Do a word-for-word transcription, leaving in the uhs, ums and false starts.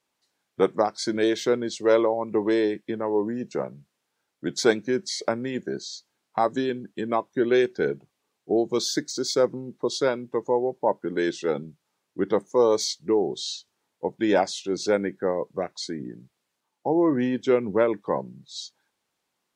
that vaccination is well on the way in our region, with Saint Kitts and Nevis having inoculated over sixty-seven percent of our population with a first dose of the AstraZeneca vaccine. Our region welcomes